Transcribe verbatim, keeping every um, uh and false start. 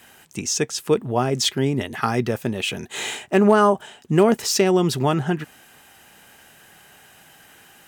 fifty-six foot widescreen in high definition. And while North Salem's one hundred